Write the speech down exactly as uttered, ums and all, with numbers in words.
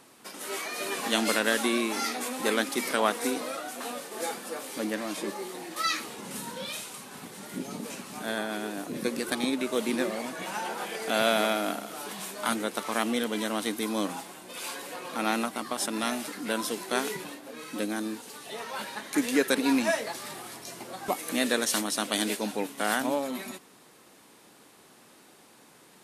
yang berada di Jalan Citrawati, Banjarmasin. Uh, kegiatan ini dikoordinir oleh uh, anggota Koramil Banjarmasin Timur. Anak-anak tampak senang dan suka dengan kegiatan ini. Ini adalah sampah-sampah yang dikumpulkan. Oh.